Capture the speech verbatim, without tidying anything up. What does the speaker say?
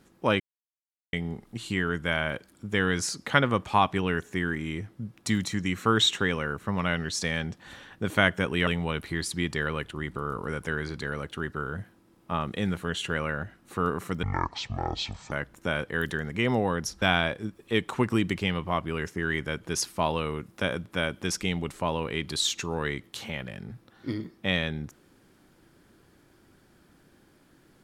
like here that there is kind of a popular theory due to the first trailer, from what I understand, the fact that Leo what appears to be a derelict Reaper, or that there is a derelict Reaper um, in the first trailer for, for the next Mass Effect that aired during the Game Awards, that it quickly became a popular theory that this followed, that, that this game would follow a destroy canon. Mm. And